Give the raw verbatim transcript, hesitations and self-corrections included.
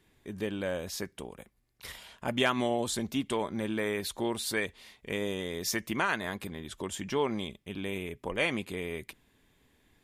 del settore. Abbiamo sentito nelle scorse eh, settimane, anche negli scorsi giorni, le polemiche